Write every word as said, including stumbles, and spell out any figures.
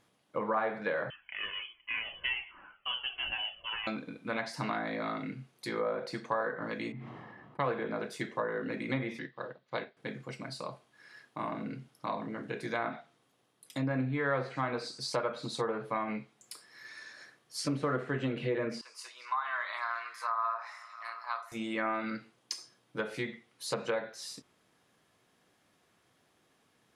arrive there. And the next time I um, do a two-part, or maybe probably do another two-part, or maybe maybe three-part, try to maybe push myself. Um, I'll remember to do that. And then here I was trying to set up some sort of um, some sort of Phrygian cadence into E minor, and uh, and have the um, the fugue subject